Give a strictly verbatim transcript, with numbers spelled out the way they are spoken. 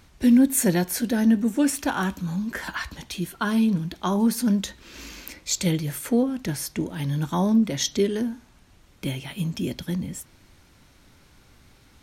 Benutze dazu deine bewusste Atmung. Atme tief ein und aus und stell dir vor, dass du einen Raum der Stille, der ja in dir drin ist,